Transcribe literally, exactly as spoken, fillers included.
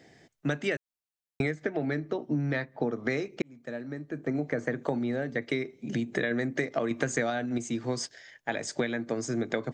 Matías, en este momento me acordé que literalmente tengo que hacer comida, ya que literalmente ahorita se van mis hijos a la escuela, entonces me tengo que